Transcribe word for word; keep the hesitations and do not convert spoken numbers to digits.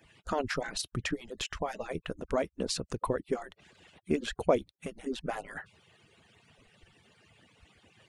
contrast between its twilight and the brightness of the courtyard is quite in his manner.